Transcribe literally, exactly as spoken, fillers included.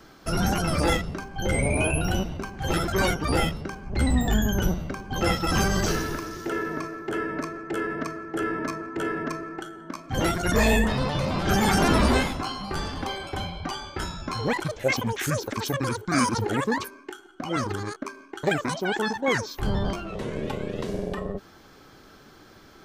What could possibly chase after something as big as an elephant? Wait a minute. Elephants are afraid of mice.